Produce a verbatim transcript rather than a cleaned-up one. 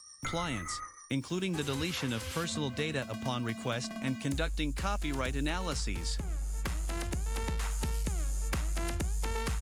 compliance, including the deletion of personal data upon request and conducting copyright analyses.